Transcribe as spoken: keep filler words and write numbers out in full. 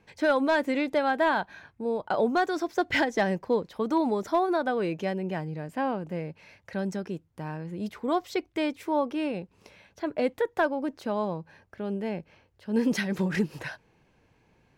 저희 엄마 들을 때마다 뭐 아, 엄마도 섭섭해하지 않고 저도 뭐 서운하다고 얘기하는 게 아니라서 네 그런 적이 있다. 그래서 이 졸업식 때 추억이 참 애틋하고 그쵸? 그런데 저는 잘 모른다.